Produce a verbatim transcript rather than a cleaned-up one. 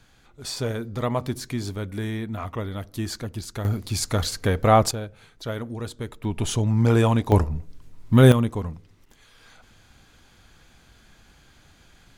se dramaticky zvedly náklady na tisk a tiska, tiskařské práce. Třeba jenom u Respektu to jsou miliony korun. Miliony korun.